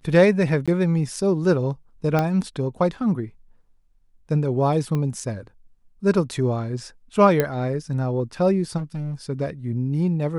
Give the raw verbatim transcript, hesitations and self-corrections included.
Today they have given me so little that I am still quite hungry." Then the wise woman said, "Little Two Eyes, dry your eyes, and I will tell you something so that you need never